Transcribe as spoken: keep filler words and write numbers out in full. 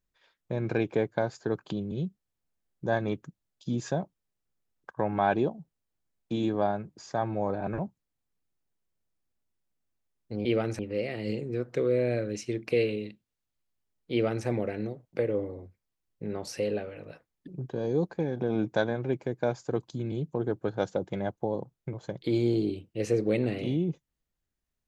Enrique Castro Quini, Danit Guiza, Romario, Iván Zamorano. Iván, sin idea, ¿eh? Yo te voy a decir que Iván Zamorano, pero no sé la verdad. Yo digo que el, el tal Enrique Castro Quini, porque pues hasta tiene apodo, no sé. Y esa es buena, ¿eh? Y